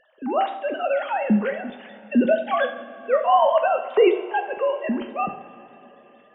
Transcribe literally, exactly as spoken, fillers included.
Lust and other high-end brands. In the best part, they're all about safe, ethical, and responsible.